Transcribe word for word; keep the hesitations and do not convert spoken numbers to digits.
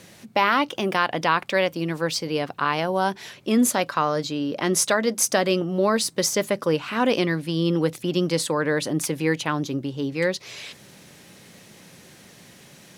back and got a doctorate at the University of Iowa in psychology and started studying more specifically how to intervene with feeding disorders and severe challenging behaviors.